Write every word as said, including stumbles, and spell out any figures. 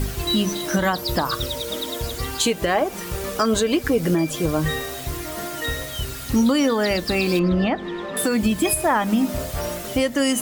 Икрота. Читает Анжелика Игнатьева. Было это или нет, судите сами. Эту